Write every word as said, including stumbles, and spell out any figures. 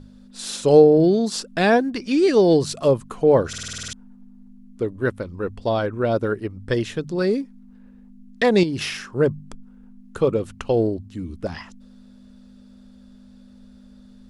"Soles and eels, of course," the Gryphon replied rather impatiently. "Any shrimp could have told you that."